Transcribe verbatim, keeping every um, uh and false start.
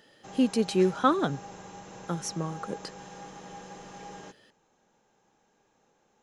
He did you harm? Asked Margaret.